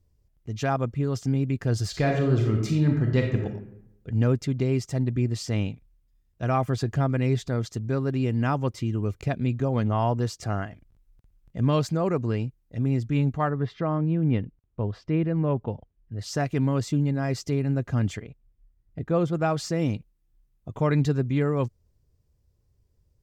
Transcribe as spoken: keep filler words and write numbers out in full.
The job appeals to me because the schedule is routine and predictable, but no two days tend to be the same. That offers a combination of stability and novelty to have kept me going all this time. And most notably, it means being part of a strong union, both state and local, and the second most unionized state in the country. It goes without saying. According to the Bureau of